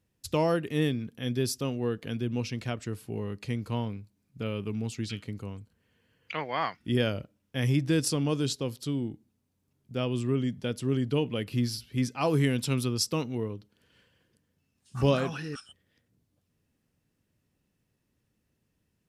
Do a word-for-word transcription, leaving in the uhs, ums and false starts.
starred in and did stunt work and did motion capture for King Kong, the the most recent King Kong. Oh wow! Yeah, and he did some other stuff too. That was really that's really dope. Like he's he's out here in terms of the stunt world. But